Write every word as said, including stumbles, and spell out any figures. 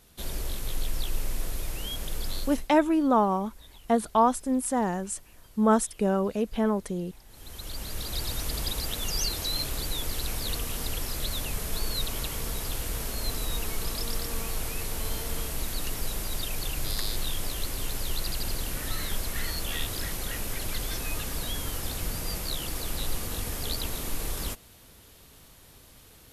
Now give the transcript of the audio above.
With every law, as Austin says, must go a penalty.